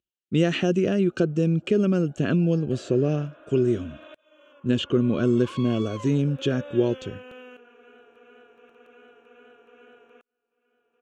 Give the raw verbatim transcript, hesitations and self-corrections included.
مياه هادئة يقدم كلمة للتأمل والصلاة كل يوم. نشكر مؤلفنا العظيم جاك والتر.